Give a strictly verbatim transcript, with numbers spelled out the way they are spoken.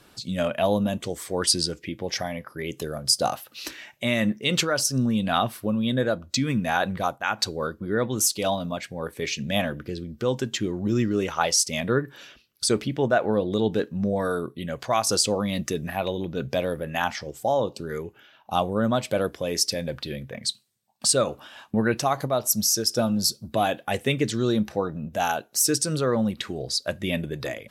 you know, elemental forces of people trying to create their own stuff. And interestingly enough, when we ended up doing that and got that to work, we were able to scale in a much more efficient manner because we built it to a really, really high standard. So people that were a little bit more, you know, process oriented and had a little bit better of a natural follow through, uh, were in a much better place to end up doing things. So we're going to talk about some systems, but I think it's really important that systems are only tools at the end of the day.